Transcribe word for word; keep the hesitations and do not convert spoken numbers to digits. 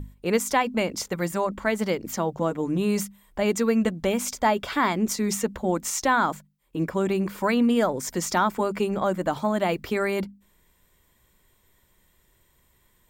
In a statement, the resort president told Global News they are doing the best they can to support staff, including free meals for staff working over the holiday period